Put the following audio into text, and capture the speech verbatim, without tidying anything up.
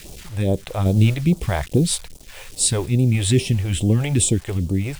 that uh, need to be practiced. So any musician who's learning to circular breathe